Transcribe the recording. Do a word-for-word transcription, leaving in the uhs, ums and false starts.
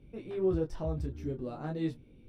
He was a talented dribbler, and his